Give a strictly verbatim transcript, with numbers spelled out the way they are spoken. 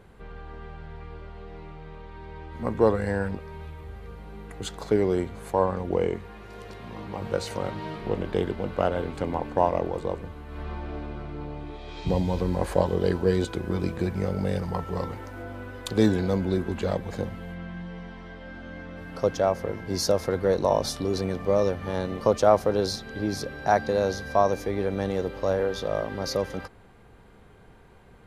My brother Aaron was clearly far and away my best friend. Wasn't a day that went by that I didn't tell him how proud I was of him. My mother and my father, they raised a really good young man, and my brother. They did an unbelievable job with him. Coach Alfred, he suffered a great loss, losing his brother, and Coach Alfred is, he's acted as a father figure to many of the players, uh, myself included.